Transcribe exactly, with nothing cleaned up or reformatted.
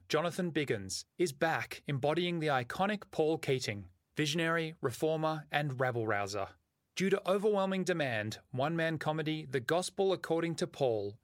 Jonathan Biggins, is back embodying the iconic Paul Keating, visionary, reformer and rabble-rouser. Due to overwhelming demand, one-man comedy The Gospel According to Paul